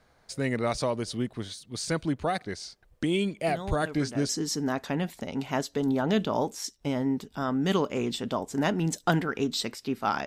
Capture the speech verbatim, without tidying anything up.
thing that I saw this week was was simply practice. Being at practice this and that kind of thing has been young adults and um, middle-aged adults, and that means under age sixty-five.